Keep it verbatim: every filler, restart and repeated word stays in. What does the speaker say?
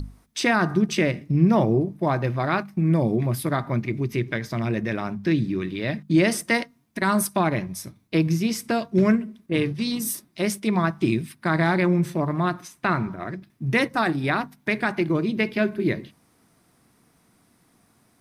Ce aduce nou, cu adevărat nou, măsura contribuției personale de la întâi iulie, este transparență. Există un eviz estimativ care are un format standard detaliat pe categorii de cheltuieli.